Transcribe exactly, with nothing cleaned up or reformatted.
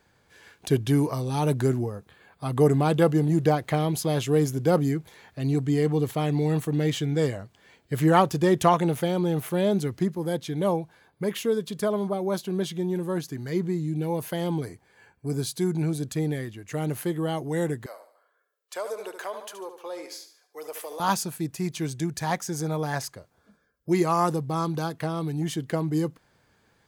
to do a lot of good work. Uh, go to mywmu.com slash raise the W, and you'll be able to find more information there. If you're out today talking to family and friends or people that you know, make sure that you tell them about Western Michigan University. Maybe you know a family with a student who's a teenager trying to figure out where to go. Tell them to come to a place where the philosophy teachers do taxes in Alaska. We are the bomb dot com, and you should come be a